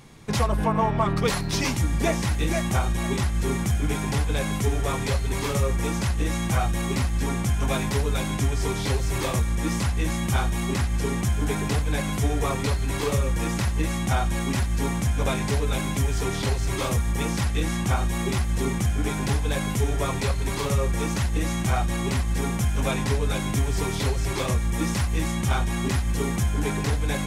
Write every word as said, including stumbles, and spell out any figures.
Tryna front on my click, cheese. This is how we do. We make a move and act the fool while we up in the club. This is how we do. Nobody do it like we do it, so show some love. This is how we do. We make a move and act the fool while we up in the club. This is how we do. Nobody do it like we do it, so show some love. This is how we do. We make a move and act the fool while we up in the club. This is how we do. Nobody do it like we do it, so show some love. This is how we do. We make a move and act